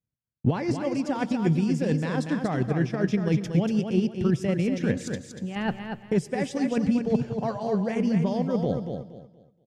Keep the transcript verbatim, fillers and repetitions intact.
Why is Why nobody is talking, talking to Visa and MasterCard, MasterCard that are charging like twenty-eight percent interest? Yep. Especially when people are already vulnerable.